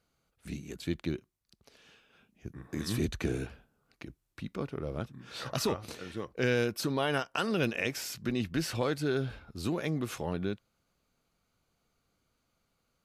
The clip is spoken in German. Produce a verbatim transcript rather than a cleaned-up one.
Wie, jetzt wird ge... Jetzt wird ge... gepiepert oder was? Achso, also. äh, zu meiner anderen Ex bin ich bis heute so eng befreundet.